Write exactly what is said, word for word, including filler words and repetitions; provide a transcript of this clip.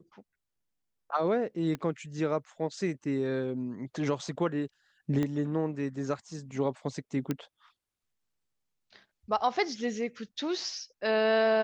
Ah ouais, et quand tu dis rap français, t'es, euh, t'es genre, c'est quoi les, les, les noms des, des artistes du rap français que t'écoutes? Bah, en fait, je les écoute tous.